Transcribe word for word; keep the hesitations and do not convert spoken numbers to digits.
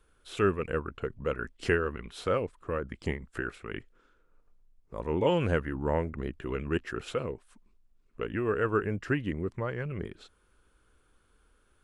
servant ever took better care of himself," cried the king fiercely. "Not alone have you wronged me to enrich yourself, but you are ever intriguing with my enemies."